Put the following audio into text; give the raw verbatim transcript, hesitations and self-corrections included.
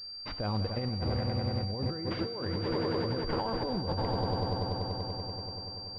Found any more great stories?